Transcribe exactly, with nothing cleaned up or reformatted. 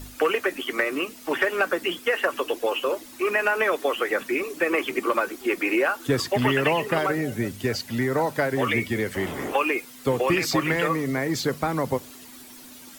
πολύ πετυχημένη, που θέλει να πετύχει και σε αυτό το πόστο. Είναι ένα νέο πόστο για αυτή, δεν έχει διπλωματική εμπειρία. Και σκληρό καρύδι, και σκληρό καρύδι, κύριε φίλε. Πολύ. Το πολύ, τι πολύ σημαίνει το... να είσαι πάνω από